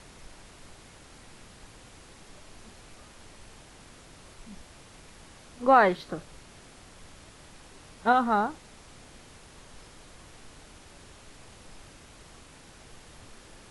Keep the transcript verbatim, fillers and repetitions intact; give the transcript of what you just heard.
Gosto. Aham.